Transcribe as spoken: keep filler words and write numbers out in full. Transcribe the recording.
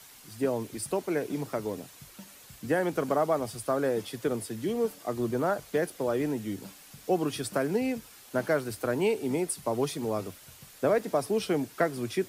сделан из тополя и махагона. Диаметр барабана составляет четырнадцать дюймов, а глубина пять с половиной дюймов. Обручи стальные, на каждой стороне имеется по восемь лагов. Давайте послушаем, как звучит